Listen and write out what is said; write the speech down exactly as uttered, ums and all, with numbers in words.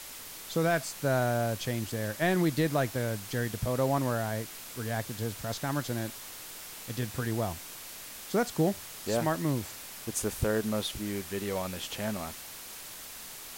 So that's the change there. And we did like the Jerry DiPoto one where I reacted to his press conference, and it it did pretty well. So that's cool. Yeah. Smart move. It's the third most viewed video on this channel.